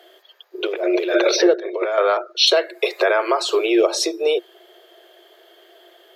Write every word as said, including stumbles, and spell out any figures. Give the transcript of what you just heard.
Durante la tercera temporada, Jack estará más unido a Sydney